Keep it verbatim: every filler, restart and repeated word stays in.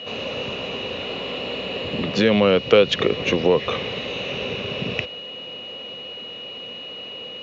Где моя тачка, чувак?